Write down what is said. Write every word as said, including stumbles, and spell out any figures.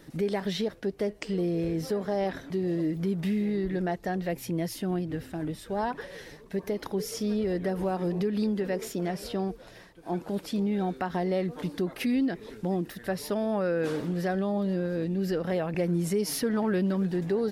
d'élargir peut-être les horaires de début le matin de vaccination et de fin le soir. Peut-être aussi d'avoir deux lignes de vaccination en continu, en parallèle, plutôt qu'une. Bon, de toute façon, euh, nous allons euh, nous réorganiser selon le nombre de doses.